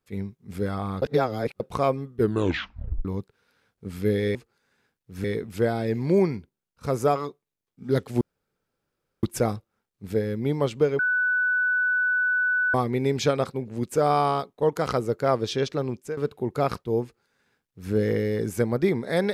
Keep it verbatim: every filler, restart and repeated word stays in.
והקערה התהפכה במאות, והאמון חזר לקבוצה, וממשבר מאמינים שאנחנו קבוצה כל כך חזקה, ושיש לנו צוות כל כך טוב, וזה מדהים. אין,